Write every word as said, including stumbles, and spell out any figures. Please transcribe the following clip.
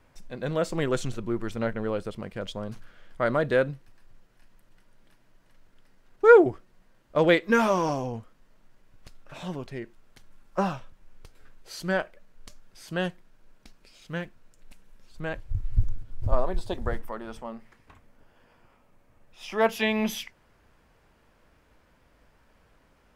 And unless somebody listens to the bloopers, they're not gonna realize that's my catch line. All right, am I dead? Woo! Oh wait, no! Holotape. Ah! Smack. Smack. Smack. Smack. Uh, let me just take a break before I do this one. Stretching.